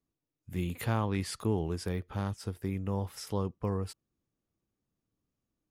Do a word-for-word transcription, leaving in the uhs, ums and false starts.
The Carley School is a part of the North Slope Borough.